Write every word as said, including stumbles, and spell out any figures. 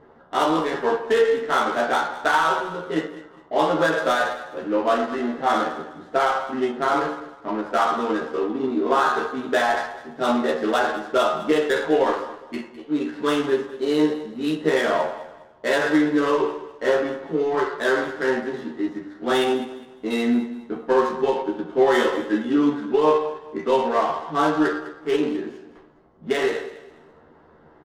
I'm looking for fifty comments. I got thousands of hits on the website, but nobody's leaving comments. If you stop leaving comments, I'm going to stop doing it. So we need lots of feedback to tell me that you like the stuff. Get the course. We explain this in detail. Every note, every chord, every transition is explained in the first book, the tutorial. It's a huge book. It's over a hundred pages. Get it.